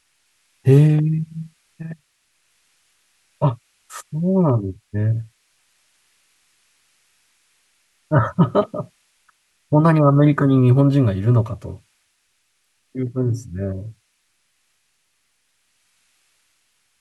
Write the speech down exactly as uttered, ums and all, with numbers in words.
へえ。あ、そうなんですね。こんなにアメリカに日本人がいるのかという感じですね。